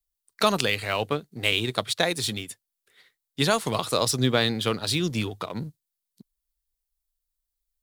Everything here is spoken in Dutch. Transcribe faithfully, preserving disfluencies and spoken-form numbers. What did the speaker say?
Kan het leger helpen? Nee, de capaciteit is er niet. Je zou verwachten, als het nu bij een, zo'n asieldeal kan,